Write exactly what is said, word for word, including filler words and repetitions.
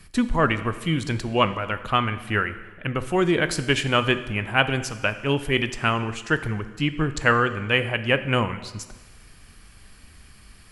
Two parties were fused into one by their common fury, and before the exhibition of it, the inhabitants of that ill-fated town were stricken with deeper terror than they had yet known since the